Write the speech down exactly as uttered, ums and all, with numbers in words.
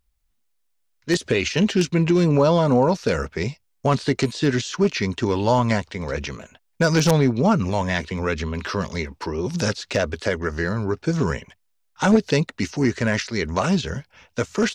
This patient, who's been doing well on oral therapy, wants to consider switching to a long-acting regimen. Now, there's only one long-acting regimen currently approved, that's cabotegravir and rilpivirine. I would think before you can actually advise her, the first